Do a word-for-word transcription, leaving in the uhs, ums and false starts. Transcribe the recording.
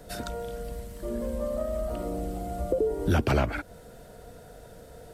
La palabra.